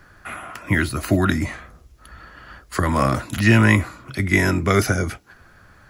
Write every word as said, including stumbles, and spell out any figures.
Here's the forty from uh, Jimmy. Again, both have